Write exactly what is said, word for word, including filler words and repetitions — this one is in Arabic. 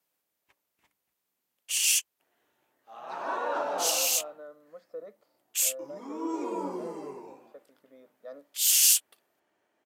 آه أنا مشترك آه، لكن بشكل كبير يعني